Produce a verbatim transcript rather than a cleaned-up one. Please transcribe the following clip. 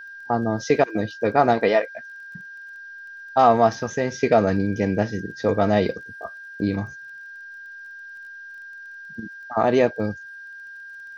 あの、滋賀の人がなんかやるかああ、まあ、所詮滋賀の人間だし、しょうがないよとか言います。あありがとうございます。